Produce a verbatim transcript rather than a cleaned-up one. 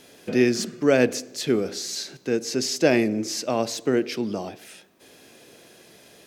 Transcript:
It is bread to us that sustains our spiritual life.